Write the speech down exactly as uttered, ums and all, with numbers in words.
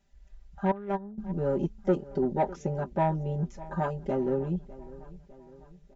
How long will it take to walk Singapore Mint Coin Gallery?